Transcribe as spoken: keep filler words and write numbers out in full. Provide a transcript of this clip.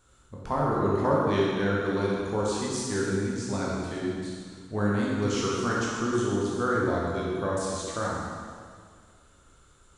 A pirate would hardly have dared to lay the course he steered in these latitudes, where an English or French cruiser was very likely to cross his track.